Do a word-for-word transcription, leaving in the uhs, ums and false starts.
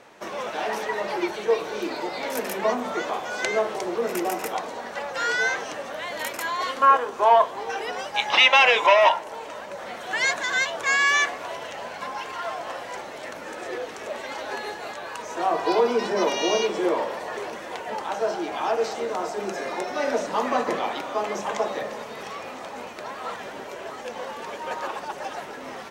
さあごにゼロ、ごにゼロ。朝日 アールシー のアスリート、国内のさんばん手か、一般のさんばん手。